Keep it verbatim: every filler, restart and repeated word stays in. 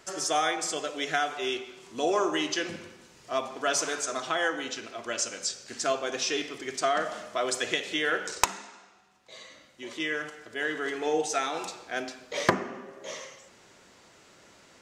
designed so that we have a lower region of resonance and a higher region of resonance. You can tell by the shape of the guitar. If I was to hit here, you hear a very, very low sound, and